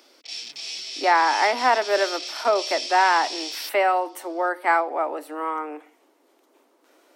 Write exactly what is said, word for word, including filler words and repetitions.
Yeah, I had a bit of a poke at that and failed to work out what was wrong.